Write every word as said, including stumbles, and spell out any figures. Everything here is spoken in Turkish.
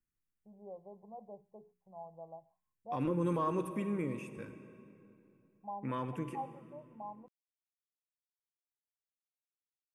biliyor ve buna destek için oradalar. Ve Ama bunu Mahmut bilmiyor işte. Mahmut Mahmut'un ki... sadece Mahmut